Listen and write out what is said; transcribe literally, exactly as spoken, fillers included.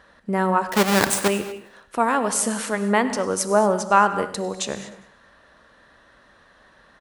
No, I could not sleep, for I was suffering mental as well as bodily torture.